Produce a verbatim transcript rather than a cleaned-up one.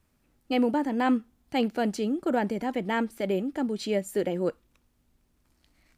Ngày ba tháng năm, thành phần chính của đoàn thể thao Việt Nam sẽ đến Campuchia dự đại hội.